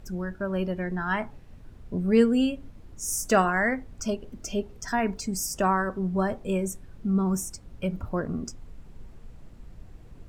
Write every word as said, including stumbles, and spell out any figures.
it's work-related or not, really star, take take time to star what is most important.